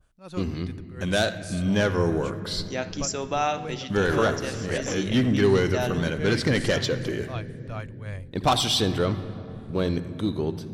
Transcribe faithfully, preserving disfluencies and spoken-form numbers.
Mm-hmm. And that never works. Yakisoba, Very correct. Yeah, you can get away with it for a minute, but it's going to catch up to you. Imposter syndrome, when Googled,